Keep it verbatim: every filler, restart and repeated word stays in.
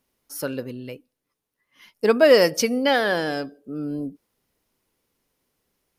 சொல்லவில்லை. ரொம்ப சின்ன ம்